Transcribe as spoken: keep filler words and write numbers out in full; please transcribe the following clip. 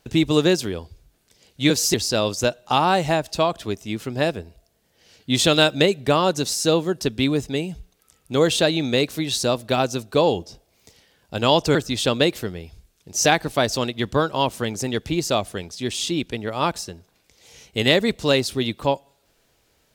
the people of Israel, you have said yourselves that I have talked with you from heaven. You shall not make gods of silver to be with me, nor shall you make for yourself gods of gold. An altar of earth you shall make for me, and sacrifice on it your burnt offerings and your peace offerings, your sheep and your oxen. In every place where you call